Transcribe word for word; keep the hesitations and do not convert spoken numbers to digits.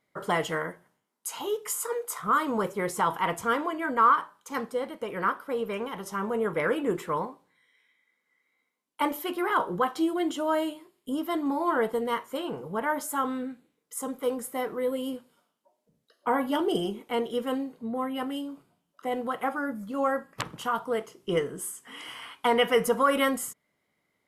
pleasure, take some time with yourself at a time when you're not tempted, that you're not craving, at a time when you're very neutral, and figure out, what do you enjoy even more than that thing? What are some some things that really are yummy, and even more yummy than whatever your chocolate is? And if it's avoidance,